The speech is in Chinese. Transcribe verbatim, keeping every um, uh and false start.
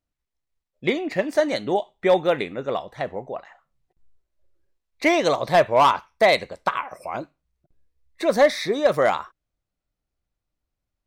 凌晨三点多，彪哥领了个老太婆过来了。这个老太婆啊，戴着个大耳环，这才十月份啊，